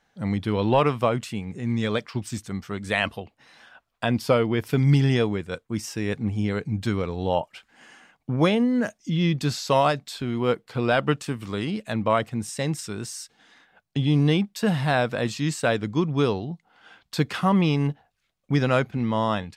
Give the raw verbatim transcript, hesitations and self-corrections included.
And we do a lot of voting in the electoral system, for example. And so we're familiar with it. We see it and hear it and do it a lot. When you decide to work collaboratively and by consensus, you need to have, as you say, the goodwill to come in with an open mind